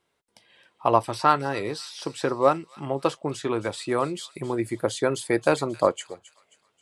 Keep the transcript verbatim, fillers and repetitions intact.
A la façana est s'observen moltes consolidacions i modificacions fetes en totxo.